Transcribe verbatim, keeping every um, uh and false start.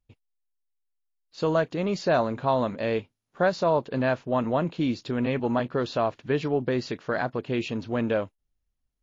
Select any cell in column A. Press Alt and F one keys to enable Microsoft Visual Basic for Applications window.